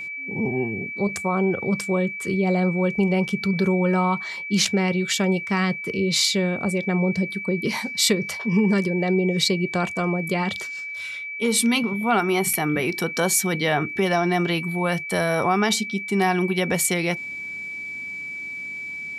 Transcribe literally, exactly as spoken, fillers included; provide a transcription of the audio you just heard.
ott van, ott volt, jelen volt, mindenki tud róla, ismerjük Sanyikát, és azért nem mondhatjuk, hogy sőt, nagyon nem minőségi tartalmat gyárt. És még valami eszembe jutott az, hogy például nemrég volt Almási Kitti nálunk, ugye beszélget